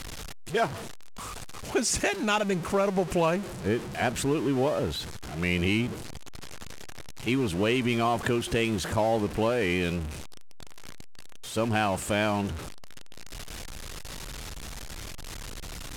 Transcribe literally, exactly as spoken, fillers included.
Yeah. Was that not an incredible play? It absolutely was. I mean, he he was waving off Coach Taing's call to play and somehow found